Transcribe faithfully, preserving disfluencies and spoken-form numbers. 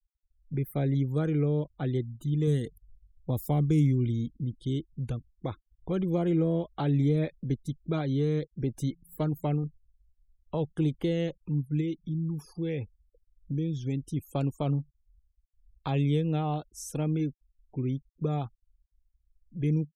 befali vari lo alia dile wafabe yuli nike dankpa. Kodi vari lo alie betikba ye beti fanu fanu. O klike mvle inufwe menzwenti fanu fanu. Alie nga srame kurikba benu